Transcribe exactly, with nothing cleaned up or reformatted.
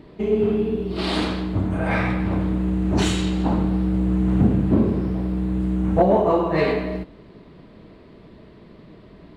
four oh eight.